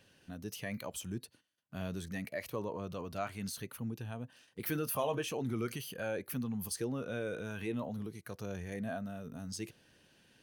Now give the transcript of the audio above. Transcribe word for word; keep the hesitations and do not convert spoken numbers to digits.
Uh, dit Genk absoluut. Uh, dus ik denk echt wel dat we, dat we daar geen schrik voor moeten hebben. Ik vind het vooral een beetje ongelukkig. Uh, ik vind het om verschillende uh, redenen ongelukkig. Ik had uh, Heine en, uh, en zeker